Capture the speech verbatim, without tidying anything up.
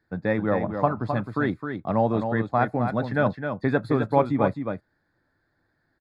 The day we are one hundred percent free on all those great platforms. Let you know. Today's episode is brought to you by